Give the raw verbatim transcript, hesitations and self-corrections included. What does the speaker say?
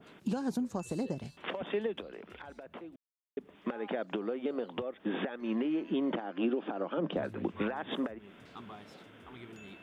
یا از اون فاصله داره؟ فاصله داره. البته ملکه عبدالله یه مقدار زمینه این تغییر رو فراهم کرده بود. رسم برای